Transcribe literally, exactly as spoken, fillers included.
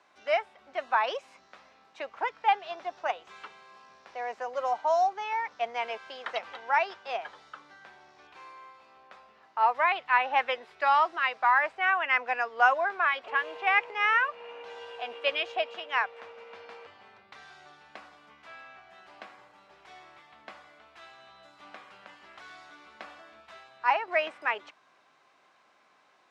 this device to click them into place. There is a little hole there, and then it feeds it right in. All right, I have installed my bars now, and I'm going to lower my tongue jack now and finish hitching up. I have raised my